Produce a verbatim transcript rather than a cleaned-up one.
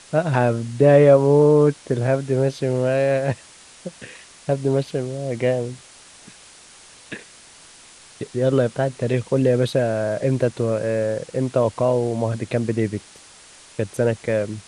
هبداية موت الهبد ماشي معايا. الهبد ماشي معايا جامد. يلا يا بتاع التاريخ قول لي يا باشا، امتى تو... آه، امتى وقعوا معاهدة كامب ديفيد؟ كانت سنة كام؟